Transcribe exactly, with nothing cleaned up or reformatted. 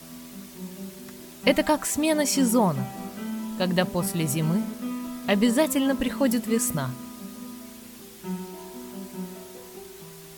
Это как смена сезона, когда после зимы обязательно приходит весна.